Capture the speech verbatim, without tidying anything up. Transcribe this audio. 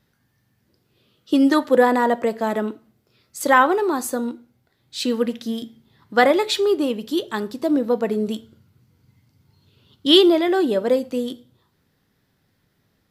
హిందూ పురాణాల ప్రకారం శ్రావణ మాసం శివుడికి వరలక్ష్మీదేవికి అంకితం ఇవ్వబడింది. ఈ నెలలో ఎవరైతే